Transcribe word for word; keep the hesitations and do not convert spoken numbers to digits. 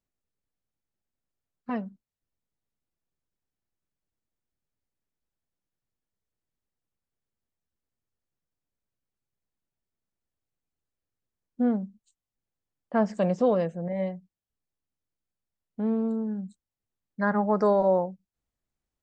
はい。うん。確かにそうですね。うーん。なるほど。